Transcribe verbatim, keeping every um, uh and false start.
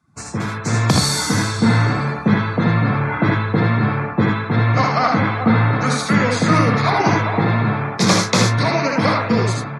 This feels good. Come on. Come on and clap those.